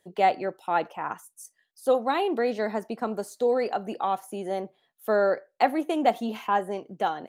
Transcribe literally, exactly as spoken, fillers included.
get your podcasts. So Ryan Brasier has become the story of the offseason for everything that he hasn't done.